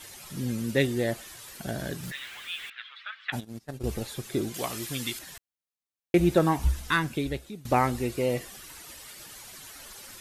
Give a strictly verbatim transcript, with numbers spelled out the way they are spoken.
mh, delle, eh, delle sempre pressoché uguali, quindi editano anche i vecchi bug che